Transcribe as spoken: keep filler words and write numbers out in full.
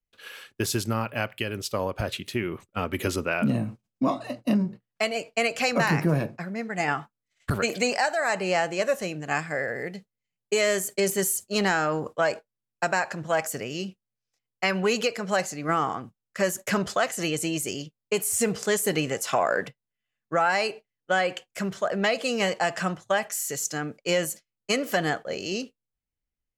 This is not apt-get install Apache two uh, because of that. Yeah. Well, and and it and it came okay, back. Go ahead. I remember now. Perfect. The, the other idea, the other theme that I heard is is this, you know, like about complexity, and we get complexity wrong because complexity is easy. It's simplicity that's hard, right? Like compl- making a, a complex system is infinitely